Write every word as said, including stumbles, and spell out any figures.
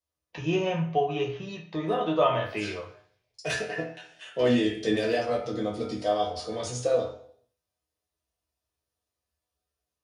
Tiempo, viejito. ¿Y dónde tú estabas metido? Oye, tenía ya rato que no platicábamos. ¿Cómo has estado?